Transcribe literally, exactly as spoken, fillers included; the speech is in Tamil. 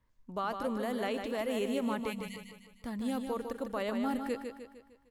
பாத்ரூம்ல லைட் வேற எரிய மாட்டேங்குது. தனியா போறதுக்கு பயமா இருக்கு.